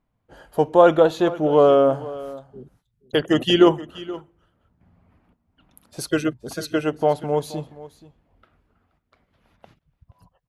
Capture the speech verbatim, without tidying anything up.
Faut pas le gâcher pour euh, quelques kilos. C'est ce que je, c'est ce que je pense moi aussi.